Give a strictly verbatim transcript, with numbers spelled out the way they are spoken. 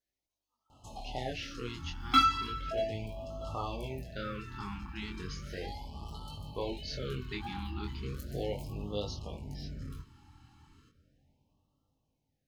Cash-rich are literally bowing downtown real estate. Folks soon begin looking for investments.